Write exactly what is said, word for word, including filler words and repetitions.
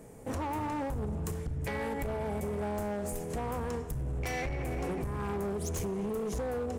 home, my daddy lost the farm when I was two years old.